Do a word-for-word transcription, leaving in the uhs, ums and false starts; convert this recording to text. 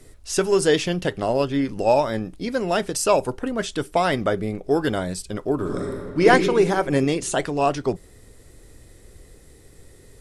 Civilization, technology, law, and even life itself are pretty much defined by being organized and orderly. We actually have an innate psychological